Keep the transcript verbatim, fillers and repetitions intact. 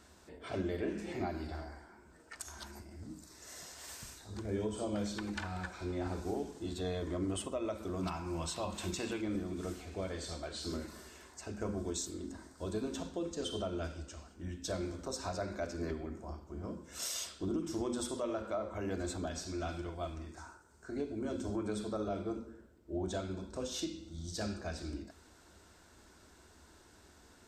할례를 행하니라. 우리가 여호수아 말씀을 다 강의하고 이제 몇몇 소단락들로 나누어서 전체적인 내용들을 개괄해서 말씀을 살펴보고 있습니다. 어제는 첫 번째 소단락이죠. 일 장부터 사 장까지 내용을 보았고요. 오늘은 두 번째 소단락과 관련해서 말씀을 나누려고 합니다. 크게 보면 두 번째 소단락은 오 장부터 십이 장까지입니다.